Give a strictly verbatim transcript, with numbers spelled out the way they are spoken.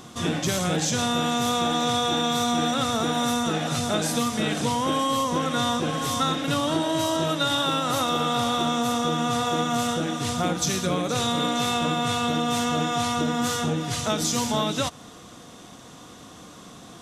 جهشم از تو میخونم ممنونم، هرچی دارم از شما دارم.